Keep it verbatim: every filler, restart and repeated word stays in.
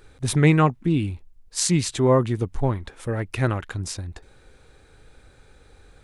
This may not be. Cease to argue the point, for I cannot consent.